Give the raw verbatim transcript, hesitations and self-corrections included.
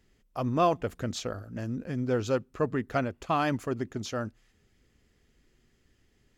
amount of concern, and, and there's an appropriate kind of time for the concern.